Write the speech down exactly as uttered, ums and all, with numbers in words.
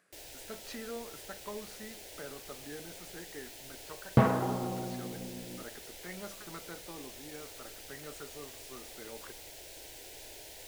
Está chido, está cozy, pero también es así que me choca que me presione. Para que te tengas que meter todos los días, para que tengas esos este, objetivos